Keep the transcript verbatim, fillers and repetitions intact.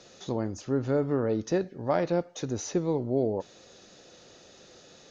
influence reverberated right up to the Civil War.